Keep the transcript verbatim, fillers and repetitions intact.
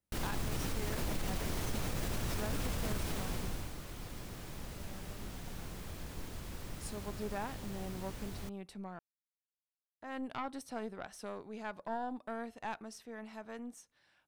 atmosphere of heaven's right with those bodies. So we'll do that, and then we'll continue tomorrow. And I'll just tell you the rest. So we have Om, earth, atmosphere, and heavens.